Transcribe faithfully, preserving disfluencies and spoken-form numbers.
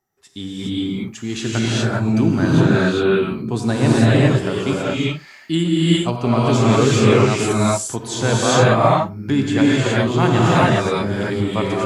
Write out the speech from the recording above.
I czuję się tak, tak dumę, że, że poznajemy najlepszych i automatycznie rośnie nas potrzeba bycia i pokazania bardzo